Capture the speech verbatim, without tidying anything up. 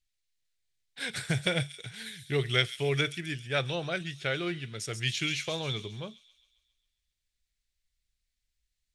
Yok, Left four Dead gibi değil. Ya normal hikayeli oyun gibi. Mesela Witcher üç falan oynadın mı?